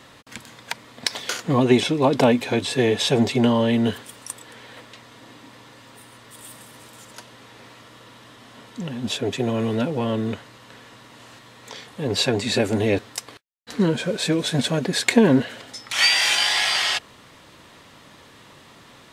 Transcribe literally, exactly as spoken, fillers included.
Right, these look like date codes here, seventy-nine. And seventy-nine on that one. And seventy-seven here. Let's see what's inside this can.